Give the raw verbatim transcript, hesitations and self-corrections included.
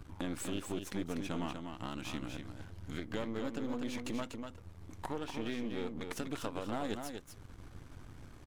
הם הפריחו אצלי בנשמה, האנשים האלה. וגם באמת אני מרגיש שכמעט כל השירים, וקצת בכוונה יצאו.